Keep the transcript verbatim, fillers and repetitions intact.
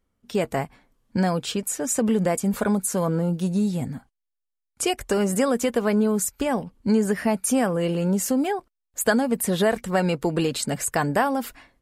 Кета — научиться соблюдать информационную гигиену. Те, кто сделать этого не успел, не захотел или не сумел, становятся жертвами публичных скандалов,